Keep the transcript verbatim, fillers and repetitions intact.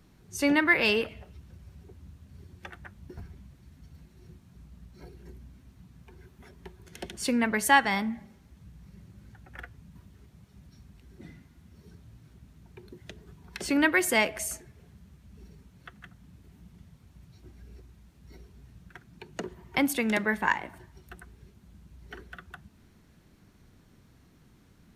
String number eight. String number seven. String number six. And string number five.